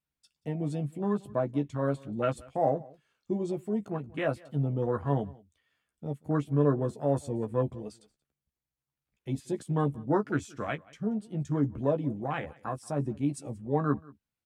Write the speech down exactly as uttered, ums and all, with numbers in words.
and was influenced by guitarist Les Paul, who was a frequent guest in the Miller home. Of course, Miller was also a vocalist. A six-month workers' strike turns into a bloody riot outside the gates of Warner